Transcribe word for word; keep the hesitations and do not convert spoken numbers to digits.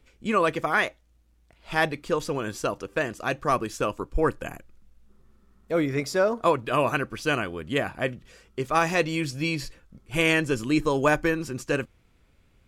you know, like if I had to kill someone in self-defense, I'd probably self-report that. Oh, you think so? Oh, oh, one hundred percent I would, yeah. I'd, if I had to use these hands as lethal weapons instead of